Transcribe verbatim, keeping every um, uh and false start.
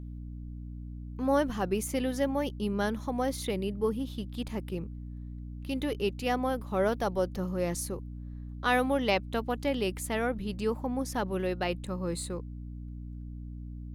মই ভাবিছিলো যে মই ইমান সময় শ্ৰেণীত বহি শিকি থাকিম, কিন্তু এতিয়া মই ঘৰত আবদ্ধ হৈ আছো আৰু মোৰ লেপটপতে লেকচাৰৰ ভিডিঅ'সমূহ চাবলৈ বাধ্য হৈছো।